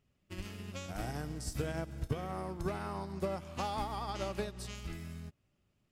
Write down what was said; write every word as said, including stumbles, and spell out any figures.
and step around the heart of it.